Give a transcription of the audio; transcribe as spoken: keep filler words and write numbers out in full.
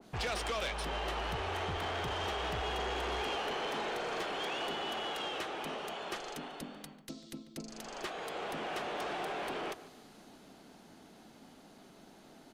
Just got it.